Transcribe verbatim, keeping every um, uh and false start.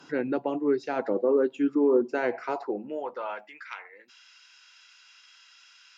人的帮助下找到了居住在卡土木的丁卡人。